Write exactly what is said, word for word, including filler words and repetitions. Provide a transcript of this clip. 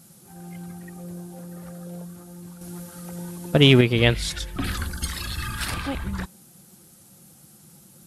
What are you weak against?